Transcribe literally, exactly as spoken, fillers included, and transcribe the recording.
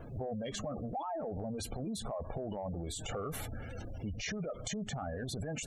Bull Mix went wild when his police car pulled onto his turf. He chewed up two tires, eventually